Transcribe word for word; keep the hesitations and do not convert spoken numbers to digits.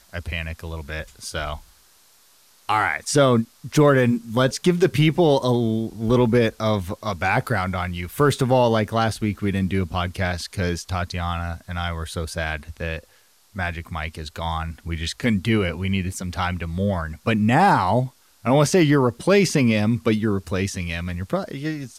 I panic a little bit. So, all right. So, Jordan, let's give the people a little bit of a background on you. First of all, like last week, we didn't do a podcast because Tatiana and I were so sad that Magic Mike is gone. We just couldn't do it. We needed some time to mourn. But now, I don't want to say you're replacing him, but you're replacing him, and you're probably it's